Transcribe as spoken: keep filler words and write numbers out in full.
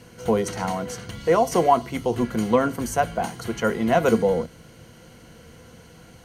poised talents. They also want people who can learn from setbacks, which are inevitable.